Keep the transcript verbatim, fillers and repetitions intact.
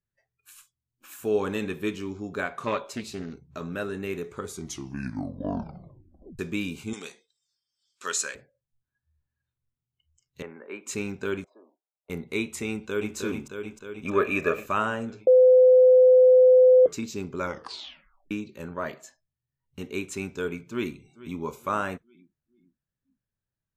for an individual who got caught teaching a melanated person to read a word to be human, per se. In eighteen thirty-two, in eighteen thirty-two, you were either fined for teaching blacks to read and write. In eighteen thirty-three, you were fined